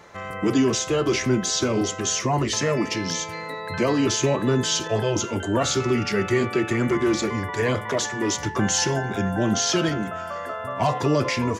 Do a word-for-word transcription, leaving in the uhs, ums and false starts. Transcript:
Whether your establishment sells pastrami sandwiches, deli assortments, or those aggressively gigantic hamburgers that you dare customers to consume in one sitting, our collection of